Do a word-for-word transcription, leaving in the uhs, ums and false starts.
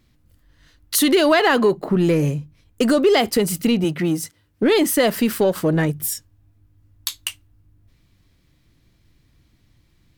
Today weather go cool. E go be like twenty-three degrees. Rain sef fit fall for night.